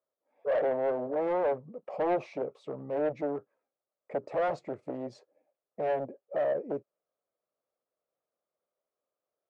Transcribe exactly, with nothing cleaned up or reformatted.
Right. Or we're aware of pole shifts or major catastrophes, and uh, it